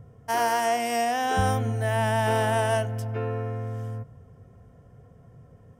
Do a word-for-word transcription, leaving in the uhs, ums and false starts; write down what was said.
I am not